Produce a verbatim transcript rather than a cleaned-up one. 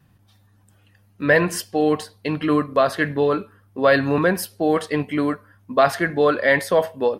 Men's sports include basketball, while women's sports include basketball and softball.